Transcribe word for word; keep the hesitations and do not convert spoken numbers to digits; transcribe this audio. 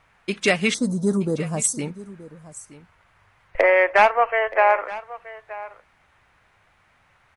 یک جهش دیگه روبرو هستیم. در واقع در